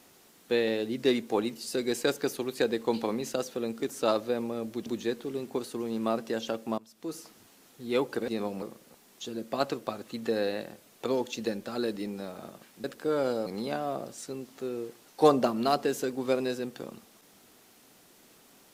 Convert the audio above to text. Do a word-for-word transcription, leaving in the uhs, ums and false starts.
pe liderii politici să găsească soluția de compromis astfel încât să avem bugetul în cursul lunii martie, așa cum am spus. Eu cred din România, cele patru partide pro-occidentale din cred că România sunt condamnate să guverneze împreună.